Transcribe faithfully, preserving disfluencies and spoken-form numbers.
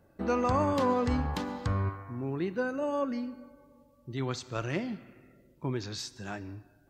De l'oli, molí de l'oli. Diu, esperer? Com és estrany.